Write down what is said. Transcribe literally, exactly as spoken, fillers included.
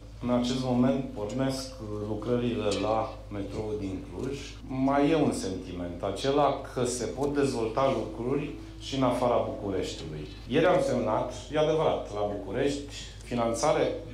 În acest moment pornesc lucrările la metroul din Cluj. Mai e un sentiment, acela că se pot dezvolta lucruri și în afara Bucureștiului. Ieri am semnat, e adevărat, la București, finanțare